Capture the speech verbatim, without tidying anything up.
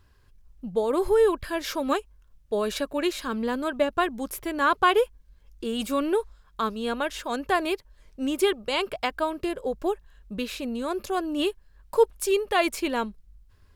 বড় হয়ে ওঠার সময় পয়সাকড়ি সামলানোর ব্যাপার বুঝতে না পারে এই জন্য আমি আমার সন্তানের নিজের ব্যাঙ্ক অ্যাকাউন্টের ওপর বেশি নিয়ন্ত্রণ নিয়ে খুব চিন্তায় ছিলাম।